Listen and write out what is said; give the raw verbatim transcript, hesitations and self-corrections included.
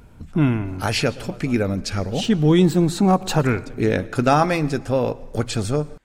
음. 아시아 토픽이라는 차로 십오 인승 승합차를 예, 그 다음에 이제 더 고쳐서